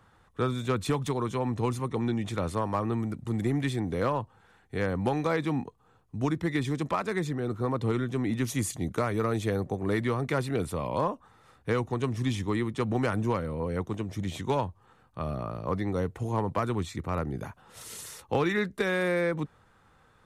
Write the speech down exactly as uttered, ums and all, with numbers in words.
그래도 저 지역적으로 좀 더울 수밖에 없는 위치라서 많은 분들이 힘드신데요. 예, 뭔가에 좀 몰입해 계시고 좀 빠져 계시면 그나마 더위를 좀 잊을 수 있으니까 열한 시에는 꼭 라디오 함께 하시면서 에어컨 좀 줄이시고, 이거 저 몸이 안 좋아요. 에어컨 좀 줄이시고, 아, 어딘가에 폭 한번 빠져보시기 바랍니다. 어릴 때부터